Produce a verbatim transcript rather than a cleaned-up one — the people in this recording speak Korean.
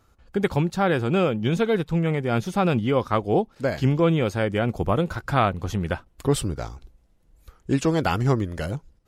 근데 검찰에서는 윤석열 대통령에 대한 수사는 이어가고 네. 김건희 여사에 대한 고발은 각하한 것입니다. 그렇습니다. 일종의 남혐인가요?